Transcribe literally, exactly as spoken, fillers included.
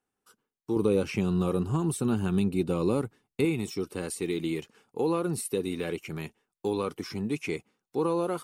Burada yaşayanların hamısına həmin qidalar eyni cür təsir eləyir. Onların istədikləri kimi. Onlar düşündü ki, buralara